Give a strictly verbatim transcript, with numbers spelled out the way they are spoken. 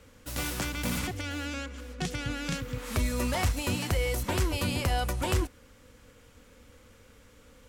You make me this, bring me up, bring